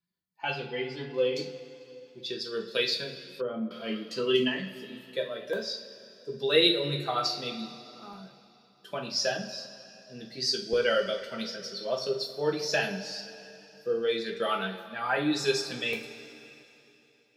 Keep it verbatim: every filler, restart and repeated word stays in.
has a razor blade, which is a replacement from a utility knife that you can get like this. The blade only costs maybe uh, twenty cents, and the pieces of wood are about twenty cents as well. So it's forty cents for a razor draw knife. Now I use this to make